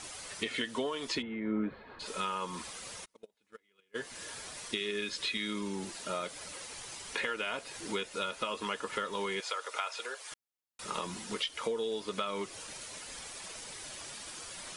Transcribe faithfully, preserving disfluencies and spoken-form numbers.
if you're going to use um, a voltage regulator, is to uh, pair that with a one thousand microfarad low A S R capacitor, um, which totals about